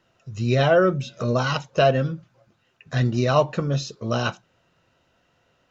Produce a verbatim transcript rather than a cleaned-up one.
The Arabs laughed at him, and the alchemists laughed.